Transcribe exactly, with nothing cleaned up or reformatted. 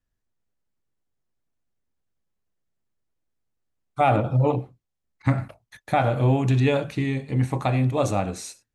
Cara, eu, cara, eu diria que eu me focaria em duas áreas.